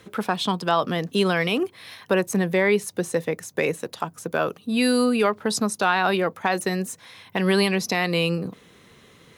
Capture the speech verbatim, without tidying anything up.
professional development e-learning, but it's in a very specific space that talks about you, your personal style, your presence, and really understanding